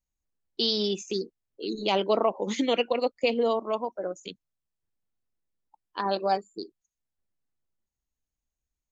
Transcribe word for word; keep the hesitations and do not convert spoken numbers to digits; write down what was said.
Y sí, y algo rojo. No recuerdo qué es lo rojo, pero sí, algo así.